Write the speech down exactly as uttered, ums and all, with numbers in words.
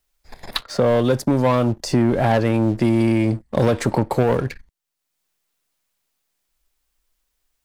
So let's move on to adding the electrical cord.